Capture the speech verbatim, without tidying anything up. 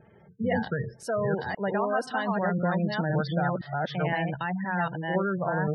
Yeah. So, yeah. like, I'll have time where I'm going to my workshop, and I have orders all